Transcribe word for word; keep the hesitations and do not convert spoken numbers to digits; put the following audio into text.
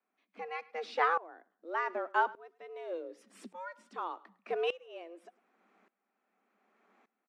Connect the shower, lather up with the news, sports talk, comedians,